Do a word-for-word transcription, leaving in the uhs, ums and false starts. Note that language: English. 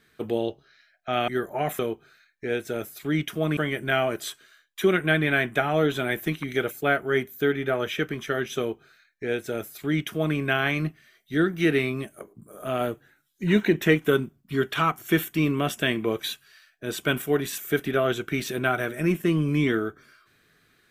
Uh, you're off, so it's a three twenty. Bring it now. It's two hundred ninety-nine dollars, and I think you get a flat rate thirty dollar shipping charge. So it's a three twenty-nine. You're getting. Uh, you could take the your top fifteen Mustang books and spend forty, fifty dollars a piece and not have anything near